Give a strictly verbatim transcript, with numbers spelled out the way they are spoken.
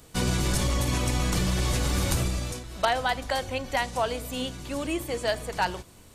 biomedical think tank policy Curie से से ताल्लुक